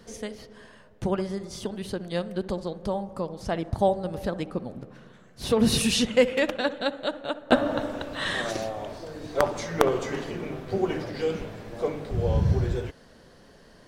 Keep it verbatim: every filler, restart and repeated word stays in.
C'est pour les éditions du Somnium, de temps en temps, quand ça les prend, de me faire des commandes sur le sujet. Alors, tu, euh, tu écris donc pour les plus jeunes comme pour, euh, pour les adultes.